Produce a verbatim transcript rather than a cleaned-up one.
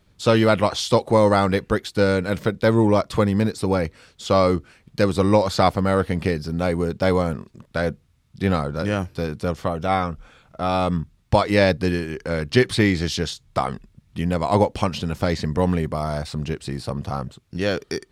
So you had like Stockwell around it, Brixton, and they were all like twenty minutes away. So there was a lot of South American kids, and they were they weren't they, you know, they, yeah. they, they'll throw down. Um, but yeah, the uh, gypsies is just don't you never. I got punched in the face in Bromley by some gypsies sometimes. Yeah, it,